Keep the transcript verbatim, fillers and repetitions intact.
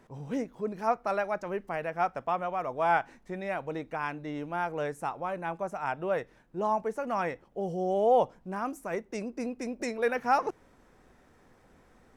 โอ้ยคุณครับตอนแรกว่าจะไม่ไปนะครับแต่ป้าแม่บ้านบอกว่าที่นี่บริการดีมากเลยสระว่ายน้ำก็สะอาดด้วยลองไปสักหน่อยโอ้โหน้ำใสติ๋งติ๋งติ๋งติ๋งเลยนะครับ